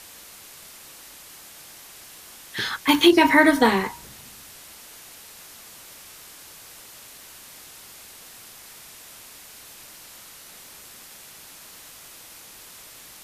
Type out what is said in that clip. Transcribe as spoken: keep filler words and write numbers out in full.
I think I've heard of that.